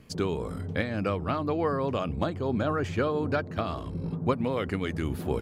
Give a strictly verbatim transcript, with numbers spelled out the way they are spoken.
store and around the world on Mike O'Mara Show dot com. What more can we do for you?